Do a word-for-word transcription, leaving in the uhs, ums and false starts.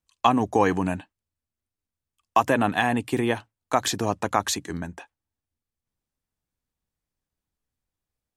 Anu Koivunen. Atenan äänikirja kaksituhattakaksikymmentä.